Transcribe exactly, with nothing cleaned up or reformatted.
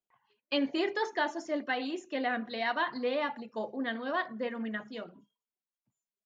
En ciertos casos el país que la empleaba le aplicó una nueva denominación.